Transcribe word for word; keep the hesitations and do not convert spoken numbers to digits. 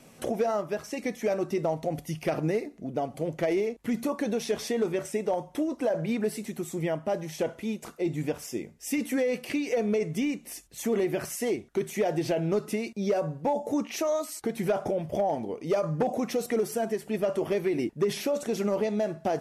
trouver un verset que tu as noté dans ton petit carnet ou dans ton cahier, plutôt que de chercher le verset dans toute la Bible si tu te souviens pas du chapitre et du verset. Si tu écris et médites sur les versets que tu as déjà notés, il y a beaucoup de choses que tu vas comprendre. Il y a beaucoup de choses que le Saint-Esprit va te révéler. Des choses que je n'aurais même pas